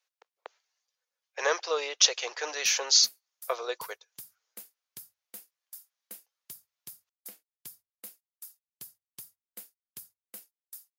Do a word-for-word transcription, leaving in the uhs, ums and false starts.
An employee checking conditions of a liquid.